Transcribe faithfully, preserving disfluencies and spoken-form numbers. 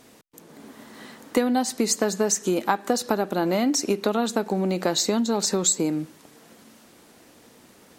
Té unes pistes d'esquí aptes per a aprenents i torres de comunicacions al seu cim.